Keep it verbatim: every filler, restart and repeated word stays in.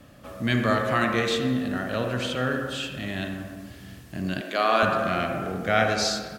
Remember our congregation and our elder search, and and that God uh, will guide us